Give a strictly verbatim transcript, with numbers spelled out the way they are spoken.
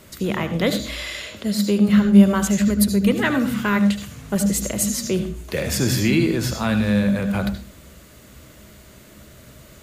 W eigentlich. Deswegen haben wir Marcel Schmidt zu Beginn einmal gefragt, was ist der S S W? Der S S W ist eine Partei.